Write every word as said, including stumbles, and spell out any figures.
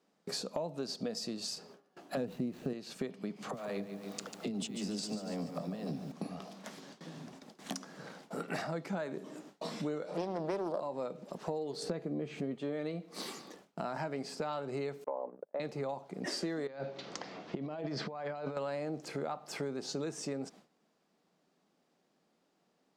of this message as he sees fit, we pray in Jesus' name. Amen. Okay, we're in the middle of a, a Paul's second missionary journey. Uh, having started here from Antioch in Syria, he made his way overland through up through the Cilician